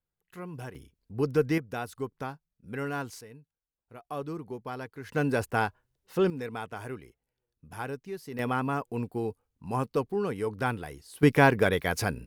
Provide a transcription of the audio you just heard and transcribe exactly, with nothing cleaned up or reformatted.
स्पेक्ट्रमभरि बुद्धदेव दासगुप्ता, मृणाल सेन र अदुर गोपालकृष्णन जस्ता फिल्म निर्माताहरूले भारतीय सिनेमामा उनको महत्त्वपूर्ण योगदानलाई स्वीकार गरेका छन्।